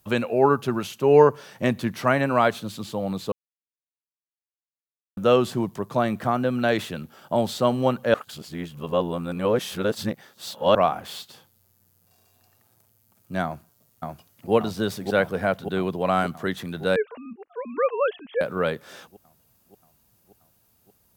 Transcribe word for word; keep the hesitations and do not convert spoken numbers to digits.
in order to restore and to train in righteousness and so on and so forth. Those who would proclaim condemnation on someone else. Christ. Now, now, what does this exactly have to do with what I am preaching today? Right.